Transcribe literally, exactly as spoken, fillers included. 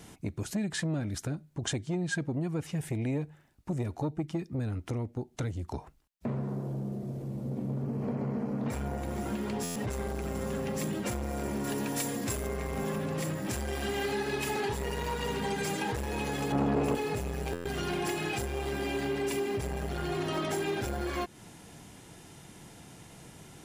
Υποστήριξη μάλιστα που ξεκίνησε από μια βαθιά φιλία που διακόπηκε με έναν τρόπο τραγικό.